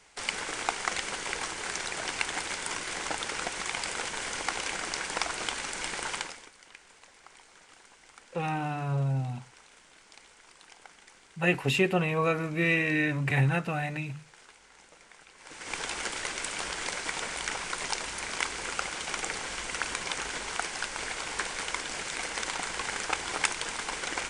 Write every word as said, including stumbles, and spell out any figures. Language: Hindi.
अ, भाई खुशी तो नहीं होगा क्योंकि गहना तो है नहीं।